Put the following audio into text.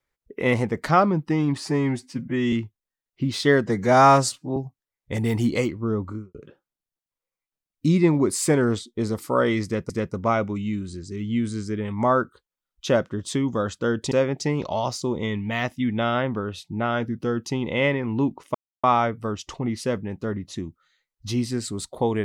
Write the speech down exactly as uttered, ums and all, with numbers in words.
And the common theme seems to be he shared the gospel and then he ate real good. Eating with sinners is a phrase that, that the Bible uses. It uses it in Mark chapter two, verse thirteen, seventeen, also in Matthew nine, verse nine through thirteen, and in Luke five, verse twenty-seven and thirty-two. Jesus was quoted